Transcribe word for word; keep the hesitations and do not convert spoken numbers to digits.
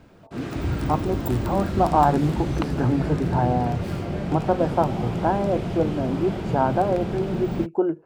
आपने देखा उसमें आर्मी को किस ढंग से दिखाया है? मतलब ऐसा होता है एक्चुअल में? ये ज़्यादा है तो ये बिल्कुल